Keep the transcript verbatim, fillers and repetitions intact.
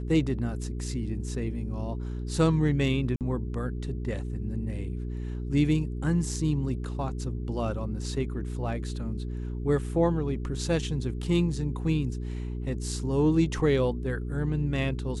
They did not succeed in saving all. Some remained and were burnt to death in the nave, leaving unseemly clots of blood on the sacred flagstones where formerly processions of kings and queens had slowly trailed their ermine mantles